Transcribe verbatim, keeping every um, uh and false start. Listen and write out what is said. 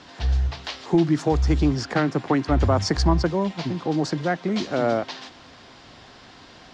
who, before taking his current appointment about six months ago, I think almost exactly, uh,